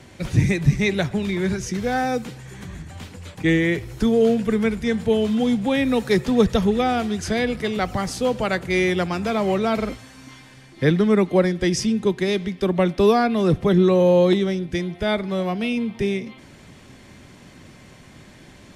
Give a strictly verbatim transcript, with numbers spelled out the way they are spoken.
de, de la Universidad, que tuvo un primer tiempo muy bueno, que estuvo esta jugada, Misael, que la pasó para que la mandara a volar el número cuarenta y cinco, que es Víctor Baltodano. Después lo iba a intentar nuevamente.